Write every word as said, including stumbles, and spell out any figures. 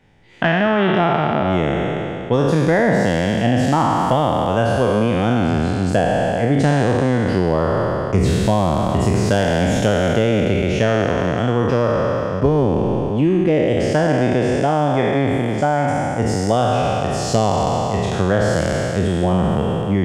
I know you got yeah. Well, it's embarrassing, and it's not fun. That's what me and Undies is that every time you open your drawer, it's fun, it's exciting. You start your day, you take a shower, you open your underwear drawer, boom. You get excited because now you get beautiful design. It's lush, it's soft, it's caressing, it's wonderful. You're